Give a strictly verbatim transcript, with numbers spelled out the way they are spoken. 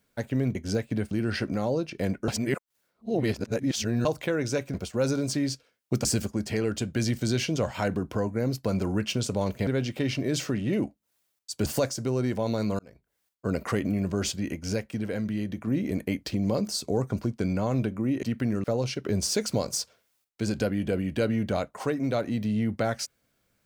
acumen, executive leadership knowledge, and healthcare executive residencies with specifically tailored to busy physicians or hybrid programs blend the richness of on-campus education is for you. Specific flexibility of online learning. Earn a Creighton University Executive M B A degree in eighteen months or complete the non-degree deepen your fellowship in six months. Visit www.creighton.edu backslash